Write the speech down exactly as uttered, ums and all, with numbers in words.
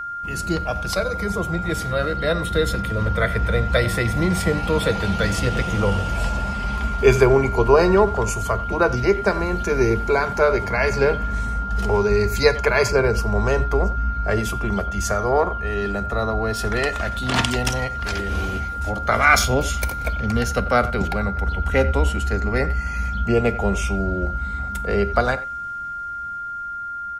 Es que a pesar de que es dos mil diecinueve, vean ustedes el kilometraje, treinta y seis mil ciento setenta y siete kilómetros. Es de único dueño, con su factura directamente de planta de Chrysler o de Fiat Chrysler en su momento. Ahí su climatizador, eh, la entrada U S B. Aquí viene el portavasos en esta parte, o bueno, portaobjetos, si ustedes lo ven. Viene con su eh, palanca